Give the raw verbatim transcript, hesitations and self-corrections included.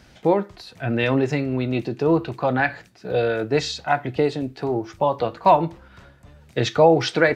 port, and the only thing we need to do to connect uh, this application to spot dot com is go straight